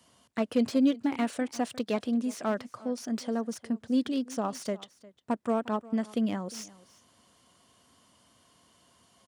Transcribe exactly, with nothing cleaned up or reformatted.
I continued my efforts after getting these articles until I was completely exhausted, but brought up nothing else.